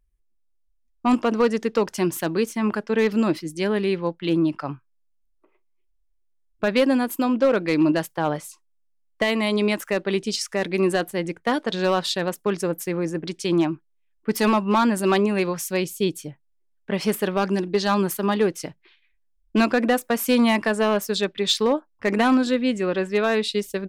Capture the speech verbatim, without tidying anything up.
Он подводит итог тем событиям, которые вновь сделали его пленником. Победа над сном дорого ему досталась. Тайная немецкая политическая организация-диктатор, желавшая воспользоваться его изобретением, путем обмана заманила его в свои сети. Профессор Вагнер бежал на самолете. Но когда спасение, оказалось, уже пришло, когда он уже видел развивающиеся